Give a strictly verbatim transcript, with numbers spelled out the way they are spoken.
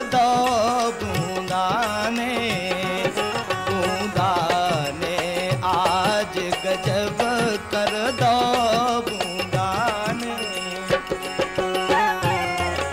दो बूंदा ने बूंदा ने आज गजब कर दो।